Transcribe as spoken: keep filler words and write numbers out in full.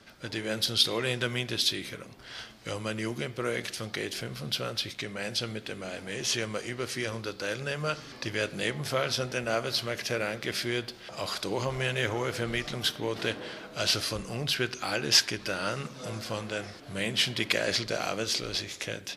Die werden sonst alle in der Mindestsicherung. Wir haben ein Jugendprojekt von Gate fünfundzwanzig gemeinsam mit dem A M S. Hier haben wir über vierhundert Teilnehmer. Die werden ebenfalls an den Arbeitsmarkt herangeführt. Auch da haben wir eine hohe Vermittlungsquote. Also von uns wird alles getan, um von den Menschen die Geisel der Arbeitslosigkeit